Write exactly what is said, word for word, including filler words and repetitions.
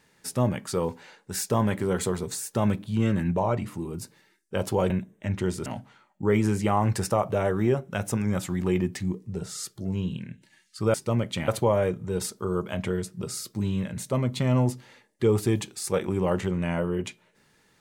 stomach. So the stomach is our source of stomach yin and body fluids. That's why it enters the, you know, raises yang to stop diarrhea. That's something that's related to the spleen. So that's stomach channel. That's why this herb enters the spleen and stomach channels. Dosage slightly larger than average.